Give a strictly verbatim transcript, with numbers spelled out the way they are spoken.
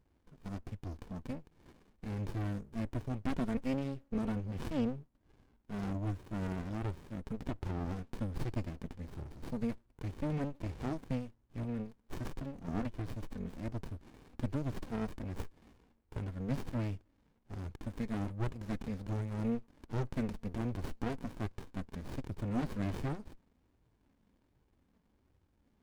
other people, okay? And uh, they perform better than any modern machine uh, with uh, a lot of uh, computer power to segregate between sources. So the, the human, the healthy human system, or molecular system, is able to, to do this task, and it's kind of a mystery uh, to figure out what exactly is going on. How can this be done despite the fact that the sickle to noise ratio